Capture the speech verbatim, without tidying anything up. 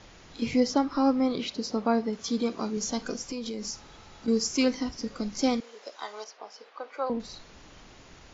If you somehow manage to survive the tedium of recycled stages, you still have to contend with the unresponsive controls.